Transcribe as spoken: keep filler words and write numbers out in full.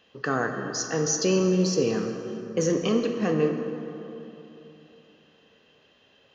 Gardens and Steam Museum is an independent